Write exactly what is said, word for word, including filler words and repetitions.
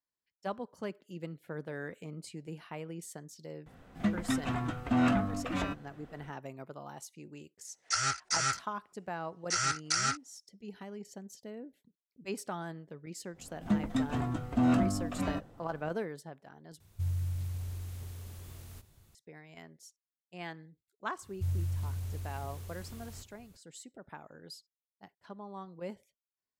Double click even further into the highly sensitive person conversation that we've been having over the last few weeks. I've talked about what it means to be highly sensitive based on the research that I've done, research that a lot of others have done as experience. And last week we talked about what are some of the strengths or superpowers that come along with